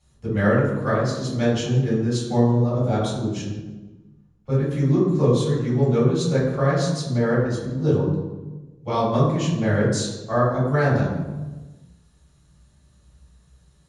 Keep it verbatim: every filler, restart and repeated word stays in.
The merit of Christ is mentioned in this formula of absolution, but if you look closer, you will notice that Christ's merit is belittled, while monkish merits are aggrandized.